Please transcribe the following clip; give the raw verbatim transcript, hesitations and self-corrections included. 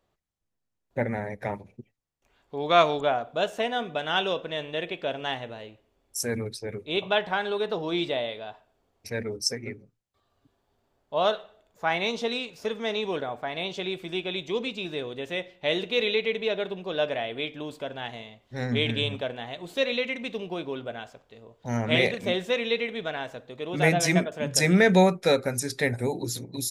करना है काम। होगा होगा, बस है ना, बना लो अपने अंदर के करना है भाई। जरूर जरूर। एक बार ठान लोगे तो हो ही जाएगा। जरूर सही है। और फाइनेंशियली सिर्फ मैं नहीं बोल रहा हूँ, फाइनेंशियली फिजिकली जो भी चीज़ें हो, जैसे हेल्थ के रिलेटेड भी अगर तुमको लग रहा है वेट लूज करना है, हम्म वेट गेन हम्म। करना है, उससे रिलेटेड भी तुम कोई गोल बना सकते हो। हाँ, मैं हेल्थ हेल्थ से रिलेटेड भी बना सकते हो कि रोज मैं आधा जिम घंटा कसरत जिम करनी में है। बहुत कंसिस्टेंट हूँ उस उस